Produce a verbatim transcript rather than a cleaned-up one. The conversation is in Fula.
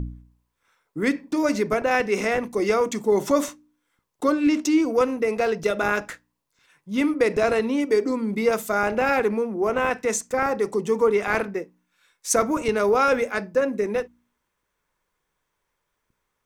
wittoji baɗaɗi hen ko yawti ko fof kolliti wonde ngal jaɓaka. Yimɓe daraniɓe ɗum mbiya fandare mum wona teskade ko jogori arde, sabu ina wawi addande neɗɗo